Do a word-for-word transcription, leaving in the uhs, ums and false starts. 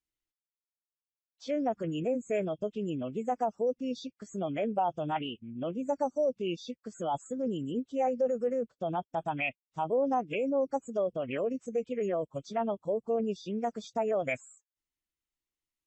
中学にねん生の時に乃木坂フォーティーシックスのメンバーとなり、乃木坂フォーティーシックスはすぐに人気アイドルグループとなったため、多忙な芸能活動と両立できるようこちらの高校に進学したようです。